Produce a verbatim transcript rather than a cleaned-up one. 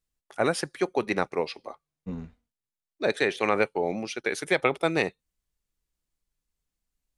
αλλά σε πιο κοντινά πρόσωπα. Mm. Ναι, ξέρεις, τον αδερφό μου, σε, σε τέτοια πράγματα ναι.